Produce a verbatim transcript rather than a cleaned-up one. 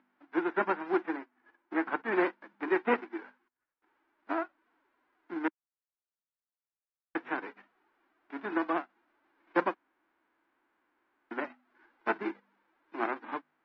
그래서 잡아서 못하네. 그냥 갔더니 근데 대기야. 아? 차례. 그때 나봐 잡아. 네. 어디 말아서